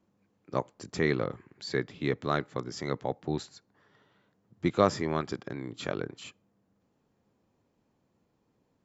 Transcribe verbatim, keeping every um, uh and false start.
Doctor Taylor said he applied for the Singapore post because he wanted a new challenge.